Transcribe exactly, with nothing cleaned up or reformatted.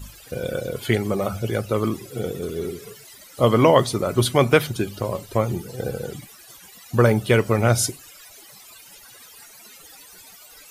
eh, filmerna rent över, eh, överlag så där, då ska man definitivt ta, ta en eh, blänkare på den här